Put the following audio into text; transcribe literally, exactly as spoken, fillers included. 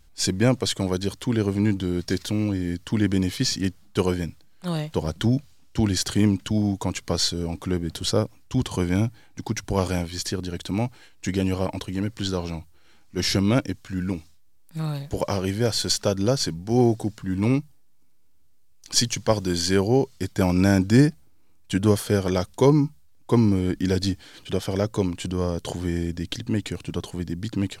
c'est bien parce qu'on va dire tous les revenus de Téton et tous les bénéfices, ils te reviennent. Ouais. Tu auras tout, tous les streams, tout quand tu passes en club et tout ça, tout te revient. Du coup, tu pourras réinvestir directement. Tu gagneras, entre guillemets, plus d'argent. Le chemin est plus long. Ouais. Pour arriver à ce stade-là, c'est beaucoup plus long. Si tu pars de zéro et tu es en indé, tu dois faire la com, comme euh, il a dit, tu dois faire la com, tu dois trouver des clipmakers, tu dois trouver des beatmakers,